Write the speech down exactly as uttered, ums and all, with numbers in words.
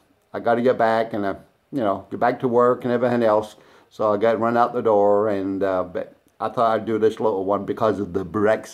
I got to get back and, uh, you know, get back to work and everything else. So I got to run out the door, and uh, but I thought I'd do this little one because of the Brexit